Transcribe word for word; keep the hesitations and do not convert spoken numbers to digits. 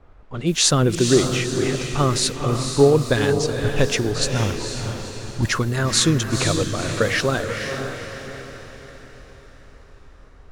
On each side of the ridge we had to pass over broad bands of perpetual snow, which were now soon to be covered by a fresh layer.